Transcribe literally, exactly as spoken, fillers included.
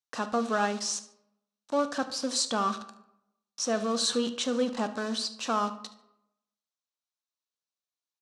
cup of rice, four cups of stock, several sweet chili peppers chopped,